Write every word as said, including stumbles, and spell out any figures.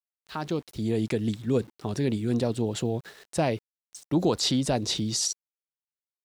他就提了一个理论，哦，这个理论叫做说，在如果七战七胜，